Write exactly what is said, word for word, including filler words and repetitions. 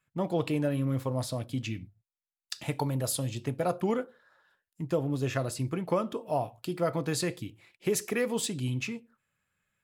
Não coloquei ainda nenhuma informação aqui de recomendações de temperatura, então vamos deixar assim por enquanto. Ó, o que, que vai acontecer aqui? Reescreva o seguinte,